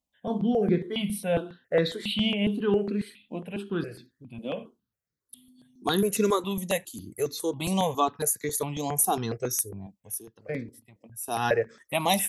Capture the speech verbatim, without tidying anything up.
hambúrguer, pizza, é, sushi, entre outros, outras coisas, entendeu? Mas me tira uma dúvida aqui. Eu sou bem novato nessa questão de lançamento, assim, né? Você trabalha muito tempo nessa área. É mais